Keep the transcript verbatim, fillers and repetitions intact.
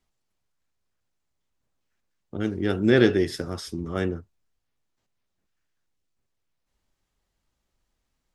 Aynen. Ya neredeyse aslında aynen.